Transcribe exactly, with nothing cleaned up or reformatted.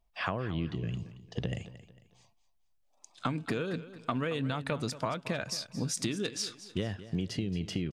how are you doing today? I'm good. I'm ready to knock out this podcast. Let's do this. Yeah, me too, me too.